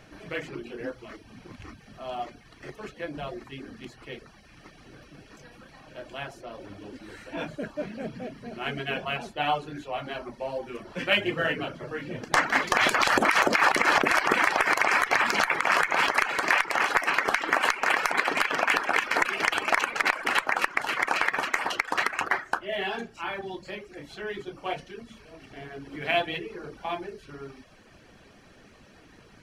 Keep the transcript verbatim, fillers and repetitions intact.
especially with an airplane. Uh, the first ten thousand feet are a piece of cake. That last thousand goes real fast. And I'm in that last thousand, so I'm having a ball doing it. Thank you very much. I appreciate it. And I will take a series of questions, and if you have any or comments or